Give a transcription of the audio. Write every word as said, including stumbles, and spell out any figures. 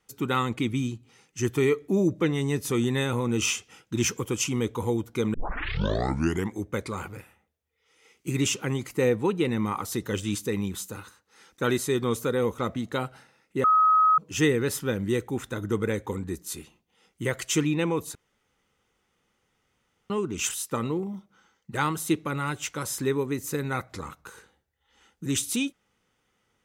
studánky ví, že to je úplně něco jiného, než když otočíme kohoutkem vědem u PET lahve. I když ani k té vodě nemá asi každý stejný vztah. Ptali se jednoho starého chlapíka, jak, že je ve svém věku v tak dobré kondici. Jak čelí nemoci. No, když vstanu, dám si panáčka slivovice na tlak. Když cítím,